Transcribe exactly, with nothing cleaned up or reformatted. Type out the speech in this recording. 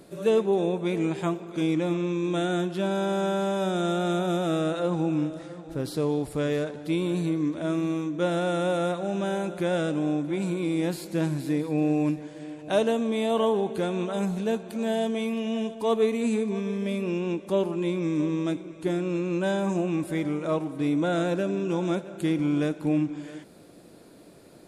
كذبوا بالحق لما جاءهم فسوف يأتيهم أنباء ما كانوا به يستهزئون ألم يروا كم أهلكنا من قبلهم من قرن مكناهم في الأرض ما لم نمكن لكم